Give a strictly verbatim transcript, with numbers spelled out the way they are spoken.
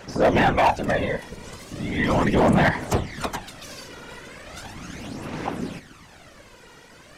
There's a man bathroom right here. You don't want to go in there.